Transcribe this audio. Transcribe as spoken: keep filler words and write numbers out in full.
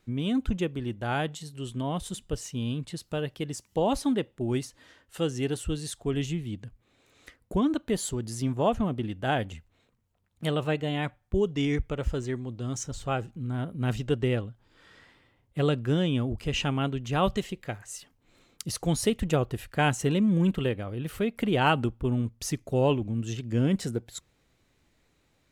desenvolvimento de habilidades dos nossos pacientes para que eles possam depois fazer as suas escolhas de vida. Quando a pessoa desenvolve uma habilidade, ela vai ganhar poder para fazer mudanças na, na vida dela. Ela ganha o que é chamado de autoeficácia. Esse conceito de autoeficácia ele é muito legal. Ele foi criado por um psicólogo, um dos gigantes da psicologia,